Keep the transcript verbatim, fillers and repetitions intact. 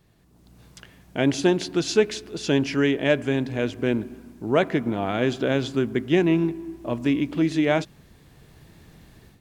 And since the sixth century, Advent has been recognized as the beginning of the ecclesiastical